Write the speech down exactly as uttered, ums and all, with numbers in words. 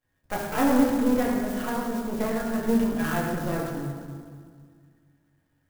dass alle Mitglieder dieses Hauses dieselbe Vergütung erhalten sollten.